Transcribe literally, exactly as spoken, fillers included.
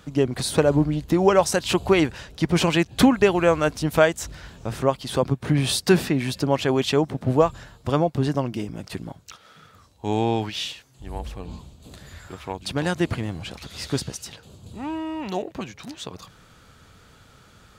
game, que ce soit la mobilité ou alors cette shockwave qui peut changer tout le déroulé en un teamfight. Il va falloir qu'il soit un peu plus stuffé justement Xiao et Xiao pour pouvoir vraiment peser dans le game actuellement. Oh oui, il va en falloir. Il va falloir tu m'as l'air déprimé mon cher, qu'est-ce que se passe-t-il? mmh, Non, pas du tout, ça va très bien.